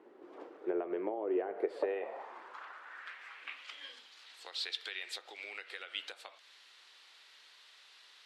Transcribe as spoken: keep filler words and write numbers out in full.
nella memoria, anche se forse è esperienza comune che la vita fa